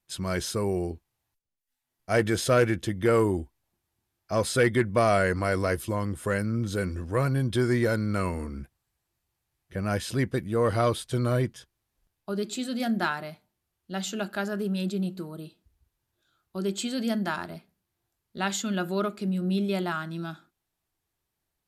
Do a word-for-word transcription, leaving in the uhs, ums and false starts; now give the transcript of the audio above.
It's my soul. I decided to go. I'll say goodbye, my lifelong friends, and run into the unknown. Can I sleep at your house tonight? Ho deciso di andare. Lascio la casa dei miei genitori. Ho deciso di andare. Lascio un lavoro che mi umilia l'anima.